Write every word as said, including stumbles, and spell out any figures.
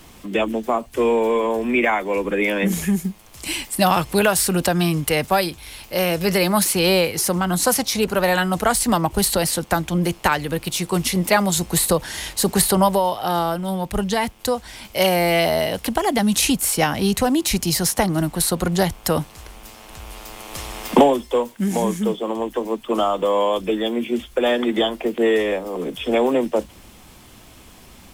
abbiamo fatto un miracolo praticamente. No, quello assolutamente. Poi eh, vedremo se, insomma, non so se ci riproverà l'anno prossimo, ma questo è soltanto un dettaglio, perché ci concentriamo su questo, su questo nuovo, uh, nuovo progetto. Eh, che bella d'amicizia. I tuoi amici ti sostengono in questo progetto? Molto, mm-hmm. molto, sono molto fortunato. Ho degli amici splendidi, anche se ce n'è uno in particolare